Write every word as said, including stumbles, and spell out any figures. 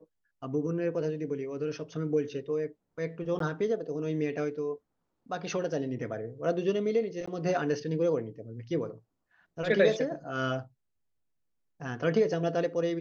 আর বুবনের কথা যদি বলি, ও ধরো সবসময় বলছে, তো এক- ও একটু যখন হাঁপিয়ে যাবে তখন ওই মেয়েটা হয়তো বাকি শোটা চালিয়ে নিতে পারবে, ওরা দুজনে মিলে নিজেদের মধ্যে আন্ডারস্ট্যান্ডিং করে করে নিতে পারবে, কি বলো? তাহলে ঠিক সেটাই আছে। সেটাই। আহ হ্যাঁ, তাহলে ঠিক আছে, আমরা তাহলে পরে এই